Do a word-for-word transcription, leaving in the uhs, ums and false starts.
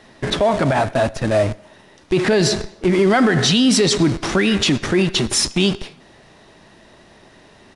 Talk about that today. Because if you remember, Jesus would preach and preach and speak.